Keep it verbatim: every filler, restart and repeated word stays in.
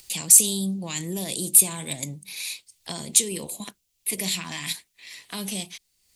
调薪玩乐一家人，呃，就有话这个好啦 ，OK。